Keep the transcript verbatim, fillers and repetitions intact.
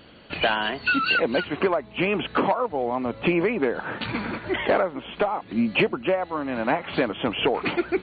Die. Yeah, it makes me feel like James Carville on the T V there. That doesn't stop. You jibber-jabbering in an accent of some sort.